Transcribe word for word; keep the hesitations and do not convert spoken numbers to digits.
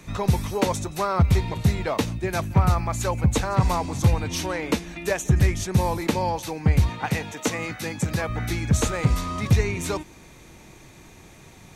Come across the rhyme, kick my feet up. Then I find myself in time, I was on a train. Destination Marley Marl's domain. I entertain things and never be the same. D Js of